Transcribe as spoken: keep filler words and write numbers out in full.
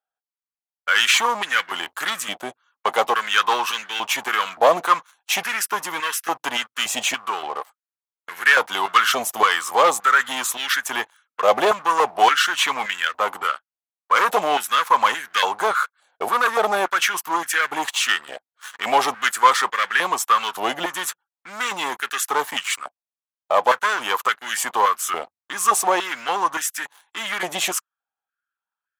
А еще у меня были кредиты, по которым я должен был четырем банкам четыреста девяносто три тысячи долларов. Вряд ли у большинства из вас, дорогие слушатели, проблем было больше, чем у меня тогда. Поэтому, узнав о моих долгах, вы, наверное, почувствуете облегчение, и, может быть, ваши проблемы станут выглядеть менее катастрофично. А попал я в такую ситуацию из-за своей молодости и юридической...